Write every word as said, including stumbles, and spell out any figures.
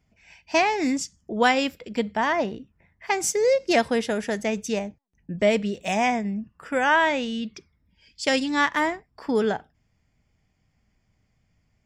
Hans waved goodbye. 汉斯也挥手说再见。Baby Anne cried. 小婴儿安哭了。